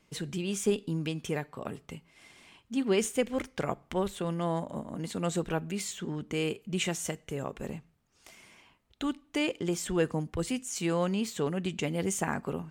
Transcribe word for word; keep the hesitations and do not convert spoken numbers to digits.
suddivise in venti raccolte. Di queste purtroppo sono, ne sono sopravvissute diciassette opere. Tutte le sue composizioni sono di genere sacro,